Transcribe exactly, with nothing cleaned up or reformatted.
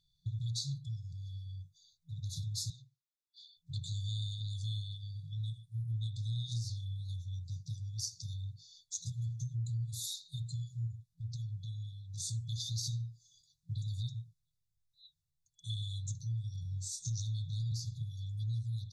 on va partir par, par des Français. Donc il y avait, il y avait une, une église, il y avait des terrains, c'était, je crois, un peu en grosse encore en termes de, de superficie de la ville. Et du coup, ce que j'aimais bien, c'est que la manière